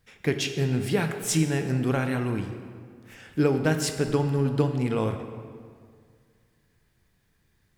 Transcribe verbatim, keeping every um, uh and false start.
căci în veac ține îndurarea Lui. Lăudați pe Domnul domnilor!